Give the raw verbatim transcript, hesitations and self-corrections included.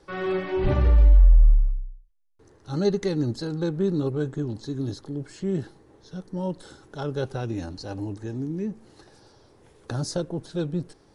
ამერიკელი მწერლები ნორვეგიულ წიგნის კლუბში საკმაოდ კარგად არიან წარმოდგენილი, განსაკუთრებით